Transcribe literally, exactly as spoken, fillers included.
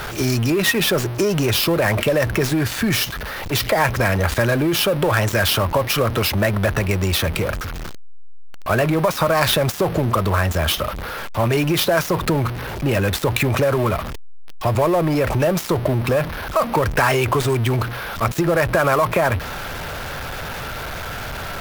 Égés és az égés során keletkező füst és kátránya felelős a dohányzással kapcsolatos megbetegedésekért. A legjobb az, ha rá sem szokunk a dohányzásra. Ha mégis rászoktunk, mielőbb szokjunk le róla. Ha valamiért nem szokunk le, akkor tájékozódjunk. A cigarettánál akár